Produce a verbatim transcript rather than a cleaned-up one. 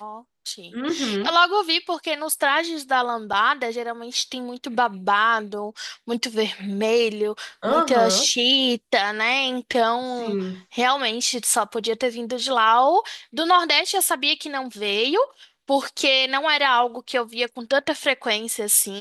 Sim. Eu Uhum. logo vi porque nos trajes da lambada geralmente tem muito babado, muito vermelho, muita Aham. chita, né? Então, Sim. realmente só podia ter vindo de lá. Ou do Nordeste eu sabia que não veio, porque não era algo que eu via com tanta frequência assim.